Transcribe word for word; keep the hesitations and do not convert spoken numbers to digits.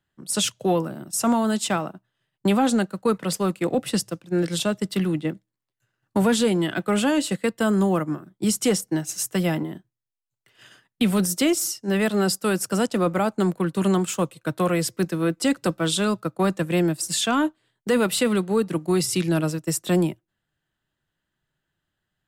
со школы, с самого начала. Неважно, к какой прослойке общества принадлежат эти люди. Уважение окружающих — это норма, естественное состояние. И вот здесь, наверное, стоит сказать об обратном культурном шоке, который испытывают те, кто пожил какое-то время в США, да и вообще в любой другой сильно развитой стране.